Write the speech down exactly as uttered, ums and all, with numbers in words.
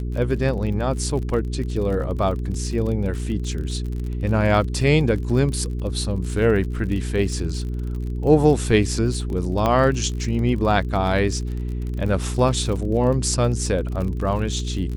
evidently not so particular about concealing their features, and I obtained a glimpse of some very pretty faces, oval faces with large, dreamy black eyes, and a flush of warm sunset on brownish cheek.